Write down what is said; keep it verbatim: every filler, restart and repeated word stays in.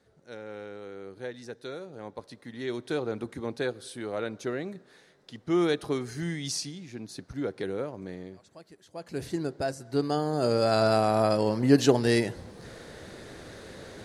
euh, réalisateur, et en particulier auteur d'un documentaire sur Alan Turing, qui peut être vu ici, je ne sais plus à quelle heure, mais... Alors, je, crois que, je crois que le film passe demain euh, à, au milieu de journée.